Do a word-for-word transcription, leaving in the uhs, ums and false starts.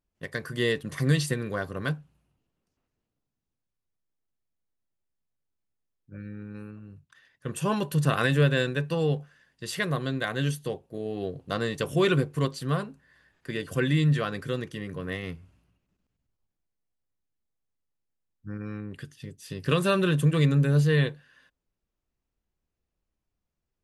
약간 그게 좀 당연시 되는 거야, 그러면? 음, 그럼 처음부터 잘 안 해줘야 되는데 또 이제 시간 남았는데 안 해줄 수도 없고 나는 이제 호의를 베풀었지만 그게 권리인 줄 아는 그런 느낌인 거네. 음, 그치, 그치. 그런 사람들은 종종 있는데 사실